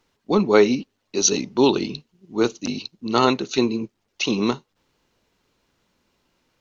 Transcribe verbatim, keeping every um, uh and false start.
One way is a bully with the non-defending team.